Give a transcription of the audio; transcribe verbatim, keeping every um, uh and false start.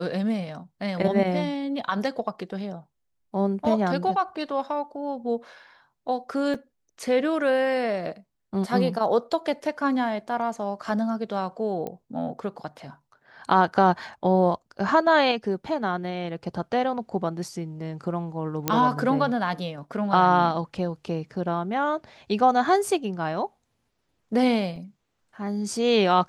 어, 애매해요. 네, 애매. 원펜이 안 될 것 같기도 해요. 원펜이 어, 될 안 것 돼. 같기도 하고, 뭐, 어, 그 재료를 응, 응. 자기가 어떻게 택하냐에 따라서 가능하기도 하고, 뭐, 그럴 것 같아요. 아, 그니까, 어, 하나의 그 펜 안에 이렇게 다 때려놓고 만들 수 있는 그런 걸로 아, 그런 물어봤는데. 거는 아니에요. 그런 건 아, 아니에요. 오케이, 오케이. 그러면 이거는 한식인가요? 네. 한식. 아,